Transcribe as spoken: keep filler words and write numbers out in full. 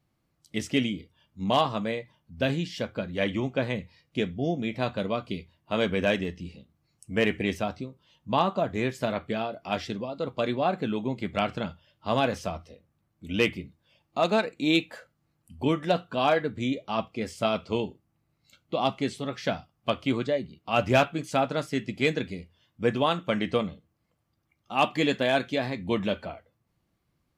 इसके लिए मां हमें दही शक्कर या यूं कहें कि मुंह मीठा करवा के हमें विदाई देती है। मेरे प्रिय साथियों, मां का ढेर सारा प्यार, आशीर्वाद और परिवार के लोगों की प्रार्थना हमारे साथ है। लेकिन अगर एक गुड लक कार्ड भी आपके साथ हो तो आपकी सुरक्षा पक्की हो जाएगी। आध्यात्मिक साधना सिद्धि केंद्र के विद्वान पंडितों ने आपके लिए तैयार किया है गुड लक कार्ड।